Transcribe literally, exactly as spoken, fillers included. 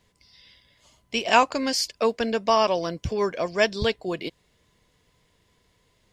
The alchemist opened a bottle and poured a red liquid into it.